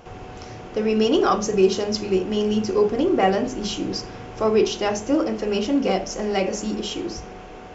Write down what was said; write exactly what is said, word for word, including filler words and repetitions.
The remaining observations relate mainly to opening balance issues, for which there are still information gaps and legacy issues.